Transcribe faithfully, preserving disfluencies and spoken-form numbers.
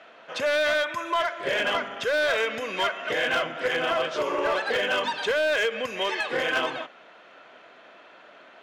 Cemunmot kenam, cemunmot kenam, kenam choro kenam, cemunmot kenam.